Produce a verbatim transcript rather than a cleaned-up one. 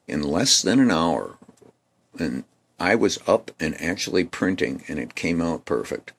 in less than an hour. And I was up and actually printing, and it came out perfect.